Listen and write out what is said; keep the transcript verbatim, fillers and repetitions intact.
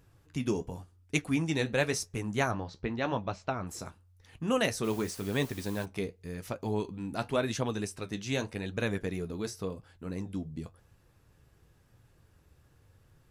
dopo, e quindi nel breve spendiamo, spendiamo abbastanza. Non è solo questo, ovviamente bisogna anche eh, fa- o, mh, attuare diciamo delle strategie anche nel breve periodo, questo non è in dubbio.